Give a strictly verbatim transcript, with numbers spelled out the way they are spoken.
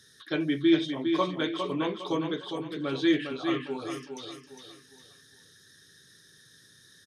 can be based on convex or non-convex optimization algorithms.